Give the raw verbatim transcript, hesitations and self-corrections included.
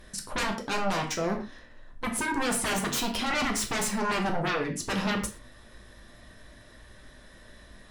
It's quite unnatural. It simply says that she cannot express her love in words, but hopes